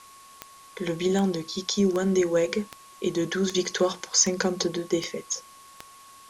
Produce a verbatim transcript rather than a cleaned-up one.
Le bilan de Kiki Vandeweghe est de douze victoires pour cinquante-deux défaites.